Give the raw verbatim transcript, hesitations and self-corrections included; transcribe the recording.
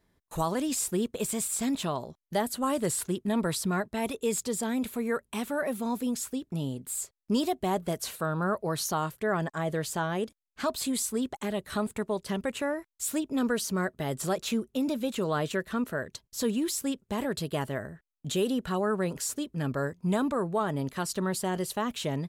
Quality sleep is essential. That's why the Sleep Number Smart Bed is designed for your ever-evolving sleep needs. Need a bed that's firmer or softer on either side? Helps you sleep at a comfortable temperature? Sleep Number Smart Beds let you individualize your comfort, so you sleep better together. J D Power ranks Sleep Number number one in customer satisfaction